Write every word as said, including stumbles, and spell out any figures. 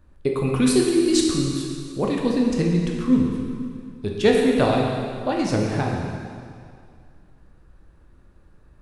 It conclusively disproves what it was intended to prove, that Geoffrey died by his own hand.